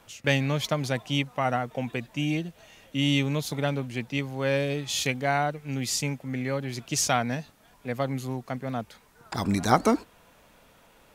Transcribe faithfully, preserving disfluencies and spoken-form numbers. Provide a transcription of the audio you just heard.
Bem, nós estamos aqui para competir e o nosso grande objetivo é chegar nos cinco melhores e, quiçá, né, levarmos o campeonato. Comunidade?